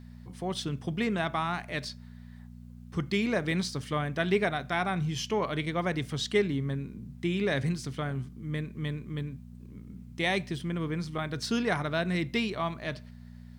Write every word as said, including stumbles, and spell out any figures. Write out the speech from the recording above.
fortiden. Problemet er bare, at på dele af venstrefløjen, der, ligger der, der er der en historie, og det kan godt være, det er forskellige, men dele af venstrefløjen, men, men, men det er ikke det som mindre på venstrefløjen. Der tidligere har der været den her idé om, at